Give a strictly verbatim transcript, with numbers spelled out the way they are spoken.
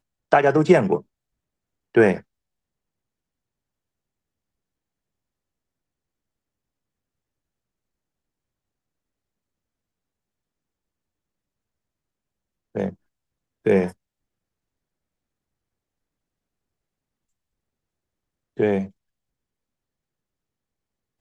大家都见过。对。对。对。对。